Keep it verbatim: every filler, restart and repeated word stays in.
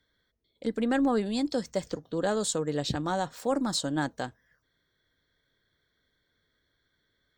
El primer movimiento está estructurado sobre la llamada forma sonata,